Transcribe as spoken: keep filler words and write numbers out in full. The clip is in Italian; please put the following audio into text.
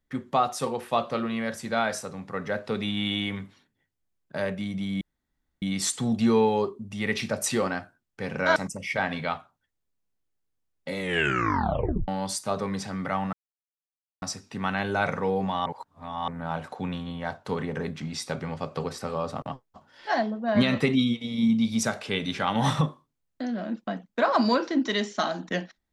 più pazzo che ho fatto all'università è stato un progetto di, eh, di- di- di studio di recitazione per presenza scenica. E sono stato, mi sembra, una, una settimanella a Roma con alcuni attori e registi. Abbiamo fatto questa cosa, no? Bello, bello. Niente di, di- di chissà che, diciamo. Eh no, infatti. Però molto interessante.